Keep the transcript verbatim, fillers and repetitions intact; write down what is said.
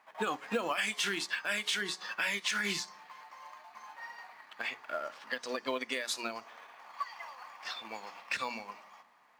No, no, I hate trees. I hate trees. I hate trees. I uh, forgot to let go of the gas on that one. Come on, come on.